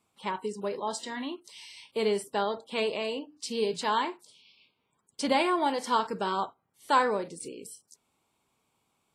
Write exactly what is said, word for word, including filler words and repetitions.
Kathy's Weight Loss Journey. It is spelled K A T H I. Today I want to talk about thyroid disease.